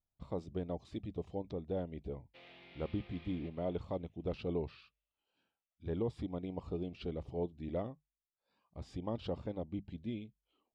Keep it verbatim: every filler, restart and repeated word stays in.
היחס בין האוקסיפיטו-פרונטל דיאמיטר ל-בי פי די הוא מעל אחת נקודה שלוש ללא סימנים אחרים של הפרעות גדילה, הסימן שאכן ה-בי פי די